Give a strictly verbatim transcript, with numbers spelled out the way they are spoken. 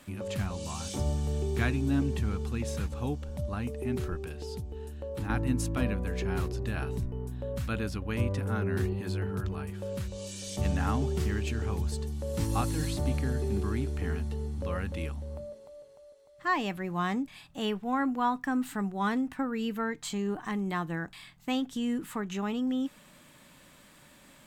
of child loss, guiding them to a place of hope, light, and purpose, not in spite of their child's death, but as a way to honor his or her life. And now, here is your host, author, speaker, and bereaved parent, Laura Diehl. Hi, everyone. A warm welcome from one bereaver to another. Thank you for joining me.